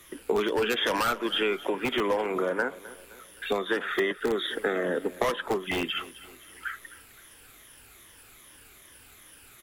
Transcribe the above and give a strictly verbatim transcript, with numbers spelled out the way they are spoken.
hoje, hoje é chamado de Covid longa, né? São os efeitos é, do pós-Covid.